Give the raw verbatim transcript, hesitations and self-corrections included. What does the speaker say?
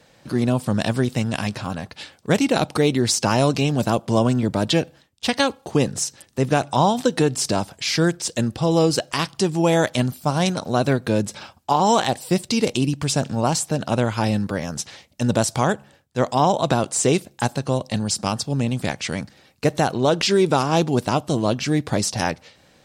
Pellegrino from Everything Iconic. Ready to upgrade your style game without blowing your budget? Check out Quince. They've got all the good stuff, shirts and polos, activewear and fine leather goods, all at fifty to eighty percent less than other high-end brands. And the best part? They're all about safe, ethical and responsible manufacturing. Get that luxury vibe without the luxury price tag.